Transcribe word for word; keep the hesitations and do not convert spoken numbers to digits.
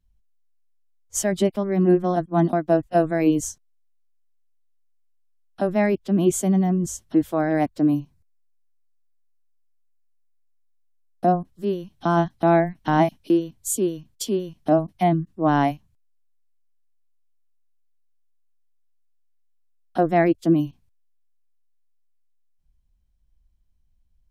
Surgical removal of one or both ovaries. Ovarectomy synonyms: oophorectomy. O V A R I E C T O M Y. Ovarectomy.